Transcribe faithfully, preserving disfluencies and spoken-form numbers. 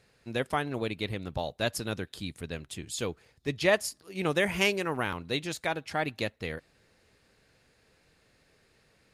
They're finding a way to get him the ball. That's another key for them, too. So the Jets, you know, they're hanging around. They just got to try to get there.